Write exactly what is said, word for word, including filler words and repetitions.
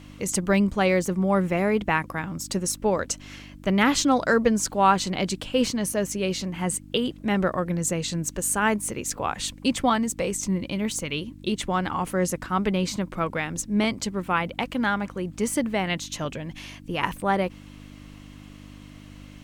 is to bring players of more varied backgrounds to the sport. The National Urban Squash and Education Association has eight member organizations besides City Squash. Each one is based in an inner city. Each one offers a combination of programs meant to provide economically disadvantaged children the athletic